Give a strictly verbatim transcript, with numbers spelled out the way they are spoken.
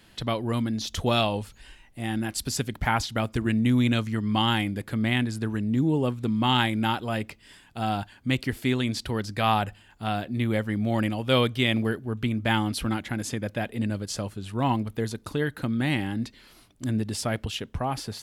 It's about Romans twelve, and that specific passage about the renewing of your mind. The command is the renewal of the mind, not like uh, make your feelings towards God uh, new every morning. Although, again, we're we're being balanced. We're not trying to say that that in and of itself is wrong, but there's a clear command in the discipleship process